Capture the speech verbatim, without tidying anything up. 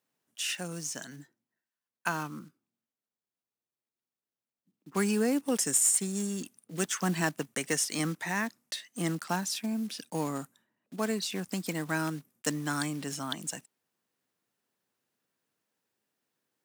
chosen, um, were you able to see which one had the biggest impact in classrooms, or what is your thinking around the nine designs? I